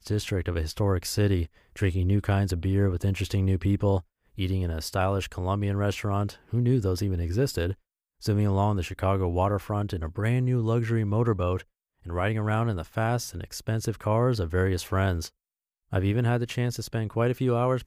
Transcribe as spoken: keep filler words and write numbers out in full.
district of a historic city, drinking new kinds of beer with interesting new people, eating in a stylish Colombian restaurant, who knew those even existed, zooming along the Chicago waterfront in a brand new luxury motorboat, and riding around in the fast and expensive cars of various friends. I've even had the chance to spend quite a few hours